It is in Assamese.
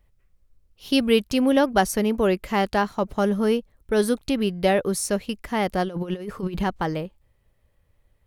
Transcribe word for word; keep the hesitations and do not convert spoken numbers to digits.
সি বৃত্তিমূলক বাছনি পৰীক্ষা এটা সফল হৈ প্ৰযুক্তিবিদ্যাৰ উচ্চ শিক্ষা এটা লবলৈ সুবিধা পালে